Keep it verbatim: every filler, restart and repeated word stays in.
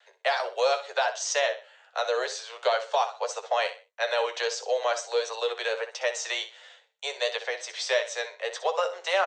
at work that set, and the Roosters would go, fuck, what's the point? And they would just almost lose a little bit of intensity in their defensive sets, and it's what let them down.